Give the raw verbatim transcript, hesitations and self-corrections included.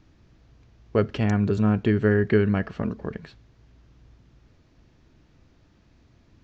webcam does not do very good microphone recordings.